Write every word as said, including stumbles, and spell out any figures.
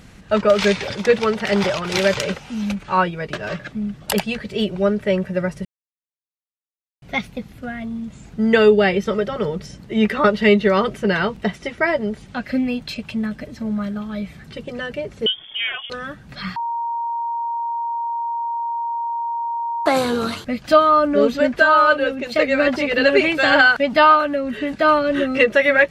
I've got a good good one to end it on. Are you ready? Mm. Are you ready though? Mm. If you could eat one thing for the rest of Festive Friends. No way, it's not McDonald's. You can't change your answer now. Festive Friends. I couldn't eat chicken nuggets all my life. Chicken nuggets? Family. McDonald's, McDonald's, Kentucky Fried Chicken and a pizza. McDonald's, McDonald's. Kentucky Fried